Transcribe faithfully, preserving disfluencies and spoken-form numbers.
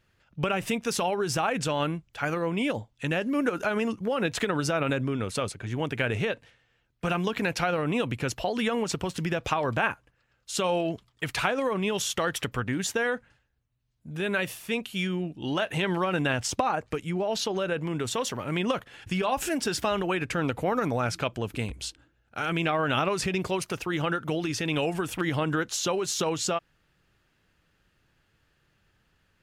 But I think this all resides on Tyler O'Neill and Edmundo. I mean, one, it's going to reside on Edmundo Sosa because you want the guy to hit. But I'm looking at Tyler O'Neill because Paul DeJong was supposed to be that power bat. So if Tyler O'Neill starts to produce there, then I think you let him run in that spot, but you also let Edmundo Sosa run. I mean, look, the offense has found a way to turn the corner in the last couple of games. I mean, Arenado's hitting close to three hundred. Goldie's hitting over three hundred. So is Sosa.